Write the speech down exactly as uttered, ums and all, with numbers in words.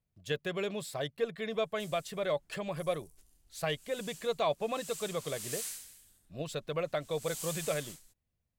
ଯେତେବେଳେ ମୁଁ ସାଇକେଲ କିଣିବା ପାଇଁ ବାଛିବାରେ ଅକ୍ଷମ ହେବାରୁ ସାଇକେଲ ବିକ୍ରେତା ଅପମାନିତ କରିବାକୁ ଲାଗିଲେ, ମୁଁ ସେତେବେଳେ ତାଙ୍କ ଉପରେ କ୍ରୋଧିତ ହେଲି।